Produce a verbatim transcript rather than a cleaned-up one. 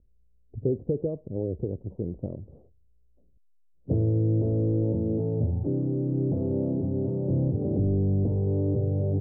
The brakes pick up, and we're going to pick up some clean sounds.